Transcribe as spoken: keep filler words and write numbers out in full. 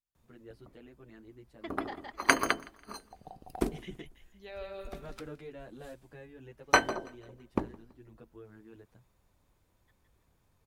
prendía su tele y ponían Disney Channel. Yo me acuerdo que era la época de Violeta cuando ponía Disney Channel, entonces yo nunca pude ver Violeta.